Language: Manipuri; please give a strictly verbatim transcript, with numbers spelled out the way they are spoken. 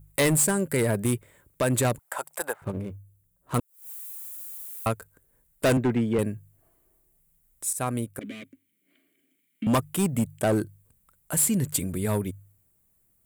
ꯑꯦꯟꯁꯥꯡ ꯀꯌꯥꯗꯤ ꯄꯟꯖꯥꯕ ꯈꯛꯇꯗ ꯐꯪꯏ꯫ ꯇꯟꯗꯨꯔꯤ ꯌꯦꯟ, ꯁꯥꯃꯤ ꯀꯕꯥꯕ, ꯃꯛꯀꯤ ꯗꯤ ꯇꯜ ꯑꯁꯤꯅꯆꯤꯡꯕ ꯌꯥꯎꯔꯤ꯫